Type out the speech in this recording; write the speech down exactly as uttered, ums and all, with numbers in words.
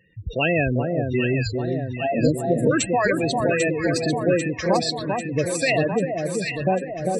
Plan, plan, is, plan, plan. The first part of his plan is to trust the Fed, but